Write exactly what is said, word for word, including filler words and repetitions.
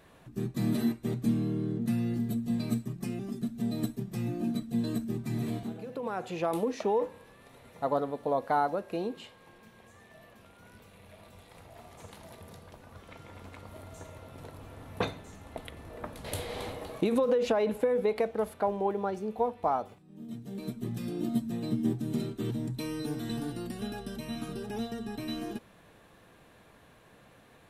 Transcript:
Aqui o tomate já murchou. Agora eu vou colocar água quente. E vou deixar ele ferver, que é para ficar um molho mais encorpado.